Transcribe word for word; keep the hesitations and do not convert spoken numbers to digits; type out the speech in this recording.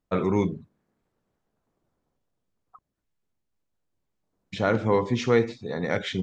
القرود. مش عارف، هو في شوية يعني أكشن